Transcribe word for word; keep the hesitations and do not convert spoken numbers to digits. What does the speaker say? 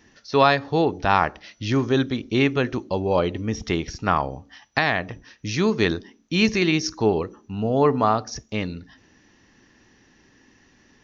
So I hope that you will be able to avoid mistakes now and you will easily score more marks in